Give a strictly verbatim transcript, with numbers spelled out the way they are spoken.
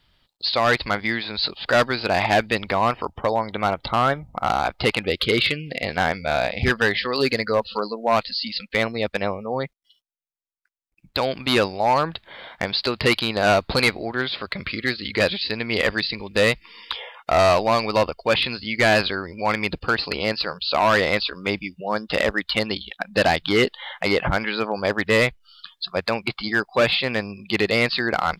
Sorry to my viewers and subscribers that I have been gone for a prolonged amount of time. Uh, I've taken vacation, and I'm uh, here very shortly. Going to go up for a little while to see some family up in Illinois. Don't be alarmed. I'm still taking uh, plenty of orders for computers that you guys are sending me every single day, uh, along with all the questions that you guys are wanting me to personally answer. I'm sorry, I answer maybe one to every ten that, that I get. I get hundreds of them every day. So if I don't get to your question and get it answered, I'm